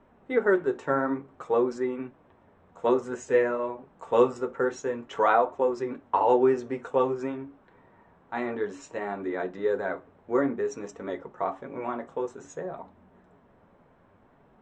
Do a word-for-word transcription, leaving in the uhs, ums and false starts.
You heard the term closing, close the sale, close the person, trial closing, always be closing. I understand the idea that we're in business to make a profit. We want to close the sale.